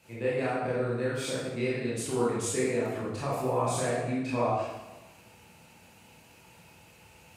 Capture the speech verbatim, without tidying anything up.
And they got better in their second game against Oregon State after a tough loss at Utah.